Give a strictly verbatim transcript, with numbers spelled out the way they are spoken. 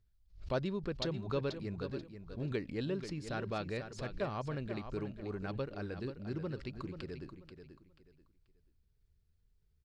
பதிவு பெற்ற முகவர் என்பது உங்கள் எல்எல்சி சார்பாக சட்ட ஆவணங்களை பெறும் ஒரு நபர் அல்லது நிறுவனத்தை குறிக்கிறது.